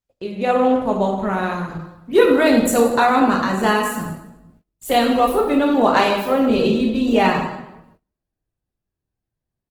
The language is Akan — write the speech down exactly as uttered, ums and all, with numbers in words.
Ewiaro nkɔbɔ kraa. Wiem rentew arama azasa. Sɛ nkrɔfo binom wɔ ayeforo ne eyi bi ya.